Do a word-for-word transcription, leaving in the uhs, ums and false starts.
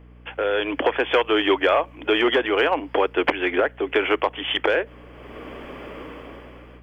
Euh, une professeure de yoga, de yoga du rire, pour être plus exact, auquel je participais.